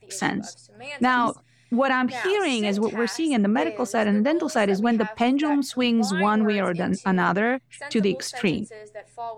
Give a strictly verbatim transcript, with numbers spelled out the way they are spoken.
sense. Now, what I'm hearing is what we're seeing in the medical side and the dental side is when the pendulum swings one way or the, another to the extreme.